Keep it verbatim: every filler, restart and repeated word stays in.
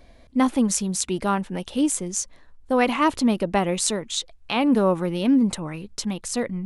Nothing seems to be gone from the cases, though I'd have to make a better search and go over the inventory to make certain.